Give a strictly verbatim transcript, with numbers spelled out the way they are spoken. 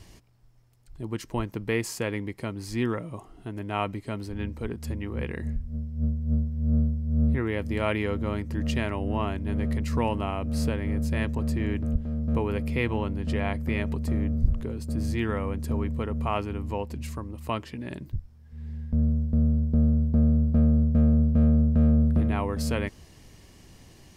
at which point the bass setting becomes zero and the knob becomes an input attenuator. Here we have the audio going through channel one and the control knob setting its amplitude, but with a cable in the jack, the amplitude goes to zero until we put a positive voltage from the function in. And now we're setting